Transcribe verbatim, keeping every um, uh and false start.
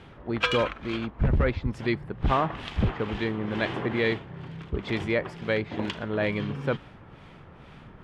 we've got the preparation to do for the path, which I'll be doing in the next video, which is the excavation and laying in the sub